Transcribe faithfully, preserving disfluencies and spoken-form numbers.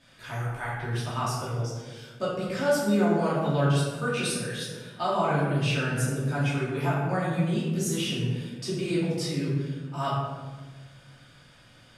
chiropractors, the hospitals. But because we are one of the largest purchasers of auto insurance in the country, we have, we're in a unique position to be able to uh,